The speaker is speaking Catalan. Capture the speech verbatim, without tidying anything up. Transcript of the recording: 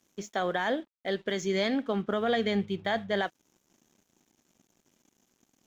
vista oral, el president comprova la identitat de la